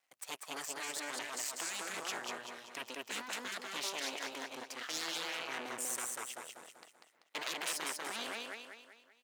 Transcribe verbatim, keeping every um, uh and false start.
Take listeners on a historical journey through the unconstitutional history of the entire women's suffrage movement. In episode three,